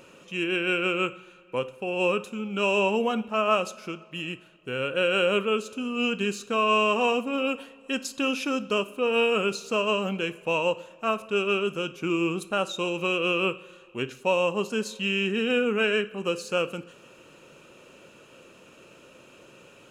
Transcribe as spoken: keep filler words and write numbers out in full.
year. But for to know one past should be their errors to discover, it still should the first Sunday fall after the Jews' Passover, which falls this year, April the seventh,